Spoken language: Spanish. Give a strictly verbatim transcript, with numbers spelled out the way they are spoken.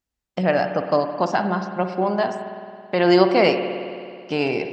Es verdad, tocó cosas más profundas, pero digo que, que